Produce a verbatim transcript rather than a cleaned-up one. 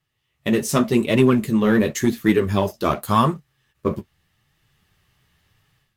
and it's something anyone can learn at truth freedom health dot com. But